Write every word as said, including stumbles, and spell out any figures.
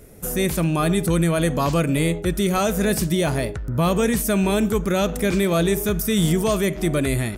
से सम्मानित होने वाले बाबर ने इतिहास रच दिया है। बाबर इस सम्मान को प्राप्त करने वाले सबसे युवा व्यक्ति बने हैं।